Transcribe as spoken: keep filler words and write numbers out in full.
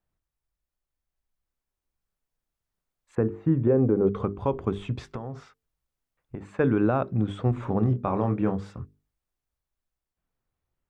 Celles-ci viennent de notre propre substance, et celles-là nous sont fournies par l'ambiance.